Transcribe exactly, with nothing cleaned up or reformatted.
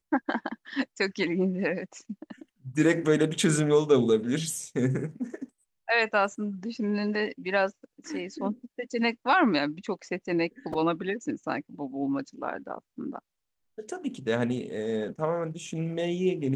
Çok ilginç, evet. Direkt böyle bir çözüm yolu da bulabiliriz. Evet, aslında düşündüğünde biraz şey, sonsuz seçenek var mı ya? Birçok seçenek kullanabilirsin sanki bu bulmacalarda aslında. Tabii ki de hani e, tamamen düşünmeyi